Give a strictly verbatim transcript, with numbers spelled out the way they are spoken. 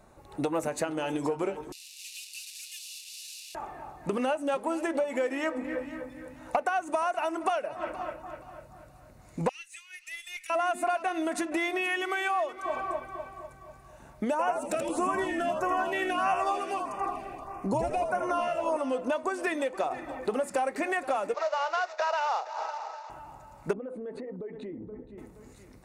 दोपनस अच्छा म्यान गोबर दोपन मे कुछ दी बे गरीब अताज बाज अनपढ़ बाज दीनी क्लास रटन मे दीनी इल्म योत मे कमजोरी नौतवानी नाल वोलमुत गोदतन नाल वोलमुत मे कुछ दी निकाह दोपनस करख निकाह दोपनस आनाज करा दोपनस मे बच्ची